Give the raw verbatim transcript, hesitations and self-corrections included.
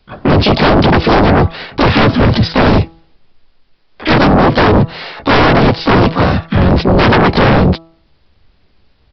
She turned to the father, the house went to stay. Heaven moved on, the rabbit stayed where, and never returned.